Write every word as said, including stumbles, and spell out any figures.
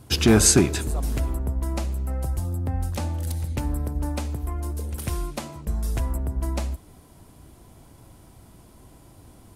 Share seat.